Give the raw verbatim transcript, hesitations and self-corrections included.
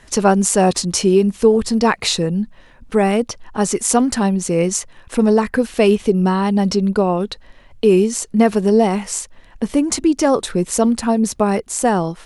of uncertainty in thought and action, bred, as it sometimes is, from a lack of faith in man and in God, is, nevertheless, a thing to be dealt with sometimes by itself,